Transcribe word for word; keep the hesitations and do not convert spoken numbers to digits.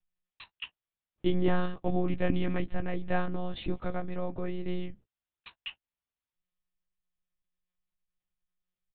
inya ũhũrithanie maita na ithano ciũkaga mĩrongo ĩrĩ.